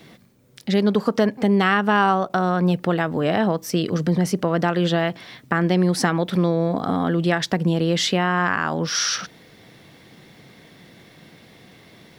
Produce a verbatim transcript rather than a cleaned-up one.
že jednoducho ten, ten nával nepoľavuje, hoci už by sme si povedali, že pandémiu samotnú ľudia až tak neriešia a už